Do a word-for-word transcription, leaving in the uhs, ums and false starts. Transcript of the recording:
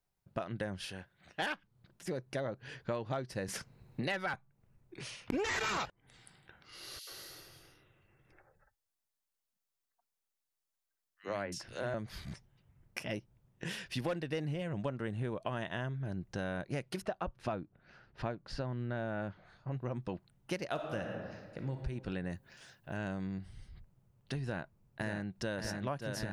Button-down shirt. Ah! Go, go, Hotez. Never! Never! Right. Um, okay. If you wandered in here and wondering who I am, and uh, yeah, give the upvote, folks, on uh, on Rumble. Get it up there. Get more people in here. Um, do that. And, uh, and like uh, and